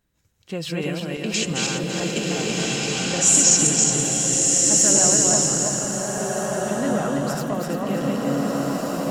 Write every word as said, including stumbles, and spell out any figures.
Jezreel Ishmael, the sisters, Hazalel, and the realms of